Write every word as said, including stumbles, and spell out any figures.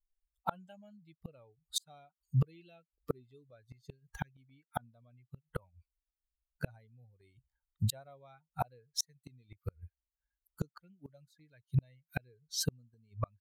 आन्डामान दिपफोराव सा ब्रै लाख ब्रैजौ बाजि सो थागिबि आन्डामानीफोर दं, गाहाय महरै जारावा आरो सेन्टिनेलिफोर। गोख्रों उदांस्रि लाखिनाय आरो सोमोन्दोनि बांसिन